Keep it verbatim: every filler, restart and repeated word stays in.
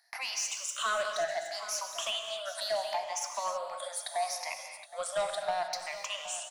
priest whose character had been so plainly revealed by this horrible poster was not a man to their taste.